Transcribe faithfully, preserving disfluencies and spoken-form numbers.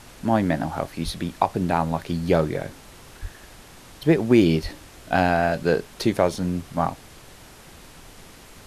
My mental health used to be up and down like a yo-yo. It's a bit weird uh, that two thousand, well,